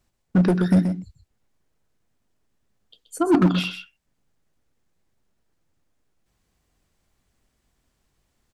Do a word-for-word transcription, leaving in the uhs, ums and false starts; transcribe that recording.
à peu près. Ça marche.